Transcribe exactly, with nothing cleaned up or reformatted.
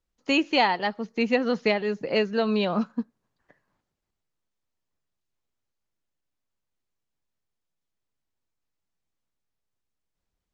Justicia, la justicia social es, es lo mío.